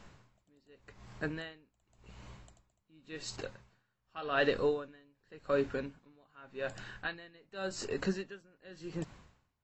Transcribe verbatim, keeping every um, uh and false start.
music, and then you just highlight it all and then click open and what have you, and then it does, because it doesn't, as you can